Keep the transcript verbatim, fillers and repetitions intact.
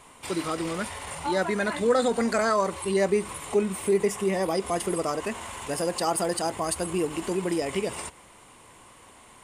को दिखा दूंगा मैं। ये अभी मैंने थोड़ा सा ओपन करा है और ये अभी कुल फीट इसकी है भाई पाँच फीट बता रहे थे, वैसे अगर चार साढ़े चार पाँच तक भी होगी तो भी बढ़िया है, ठीक है।